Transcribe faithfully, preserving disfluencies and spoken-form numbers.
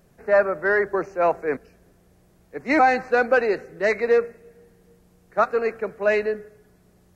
to have a very poor self-image. If you find somebody that's negative, constantly complaining,